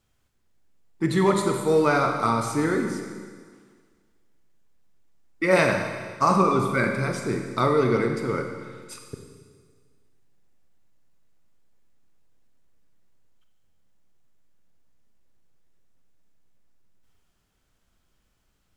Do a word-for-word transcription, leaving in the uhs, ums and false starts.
Did you watch the Fallout uh, series? Yeah, I thought it was fantastic. I really got into it.